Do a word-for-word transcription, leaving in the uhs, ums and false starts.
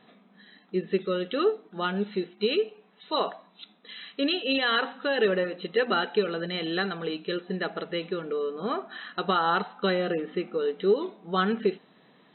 is equal to one fifty-four. ഇനി ഈ r square ഇവിടെ വെച്ചിട്ട് ബാക്കിയുള്ളതിനെ എല്ലാം നമ്മൾ ഈക്വൽസിന്റെ അപ്പുറത്തേക്ക് കൊണ്ടുപോകുന്നു. അപ്പോൾ r square is equal to one fifty.